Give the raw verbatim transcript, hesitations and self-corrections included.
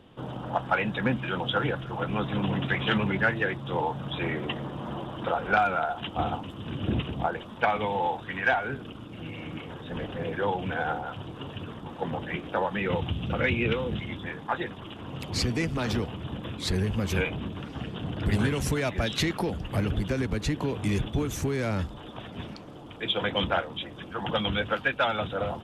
Aparentemente, yo no sabía, pero cuando uno tiene una infección urinaria, esto se traslada a, al estado general y se me generó una... como que estaba medio perdido y se desmayó. Se desmayó, se desmayó. Sí. Primero fue a Pacheco, al hospital de Pacheco, y después fue a... Eso me contaron, sí. Yo cuando me desperté estaba en la Sagrada.